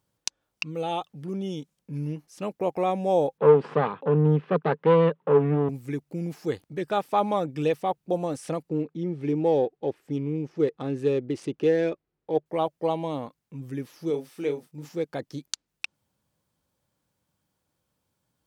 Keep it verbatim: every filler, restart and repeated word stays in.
Mla bluni nu senang kula-kula mo ofa oni fatake oyu vle kunu fue beka fama gle fa kpoma senang kun invle mo ofinu fue anze beseke okla-kla ma vle fue fue fue kaki